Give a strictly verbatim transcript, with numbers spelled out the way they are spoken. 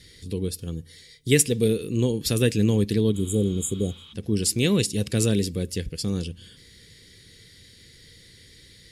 с другой стороны. Если бы но, создатели новой трилогии взяли на себя такую же смелость и отказались бы от тех персонажей,